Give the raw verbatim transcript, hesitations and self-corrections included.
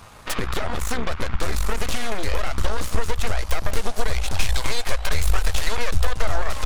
Chiama sâmbătă, doisprezece iulie, ora douăsprezece la etapa de București și duminică treisprezece iulie, tot de la ora